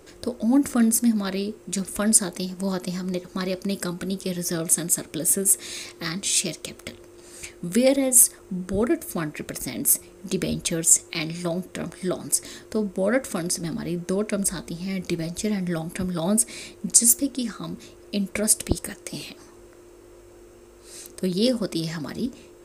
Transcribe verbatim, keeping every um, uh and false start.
तो owned funds में हमारे जो फंड्स आते हैं वो आते हैं हमने हमारे अपने कंपनी के reserves and surpluses and share capital, whereas borrowed fund represents debentures and long term loans। तो borrowed funds में हमारी दो टर्म्स आती हैं, debenture and long term loans, जिस पे कि हम इंटरेस्ट भी करते हैं। तो ये होती है हमारी